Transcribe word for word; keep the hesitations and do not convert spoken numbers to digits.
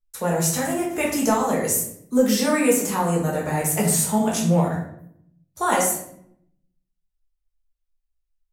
Sweaters starting at fifty dollars, luxurious Italian leather bags, and so much more. Plus,